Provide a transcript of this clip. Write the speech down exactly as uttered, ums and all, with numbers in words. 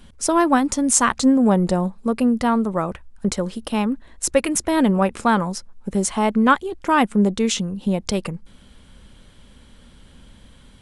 So I went and sat in the window, looking down the road, until he came, spick and span in white flannels, with his head not yet dried from the douching he had taken.